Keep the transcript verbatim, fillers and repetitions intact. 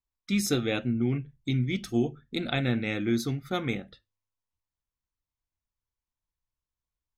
Diese werden nun in vitro in einer Nährlösung vermehrt.